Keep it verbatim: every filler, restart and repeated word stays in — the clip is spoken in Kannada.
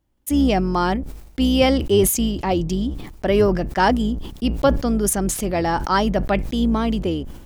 ಸಿಎಂಆರ್ ಪಿಎಲ್ಎಸಿಐಡಿ ಪ್ರಯೋಗಕ್ಕಾಗಿ ಇಪ್ಪತ್ತೊಂದು ಸಂಸ್ಥೆಗಳ ಆಯ್ದ ಪಟ್ಟಿ ಮಾಡಿದೆ.